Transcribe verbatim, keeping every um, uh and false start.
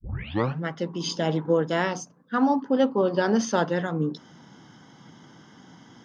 زحمت بیشتری برده است، همان پول گلدان ساده را میگیرد.